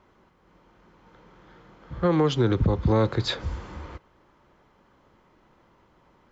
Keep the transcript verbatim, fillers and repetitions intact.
а можно ли поплакать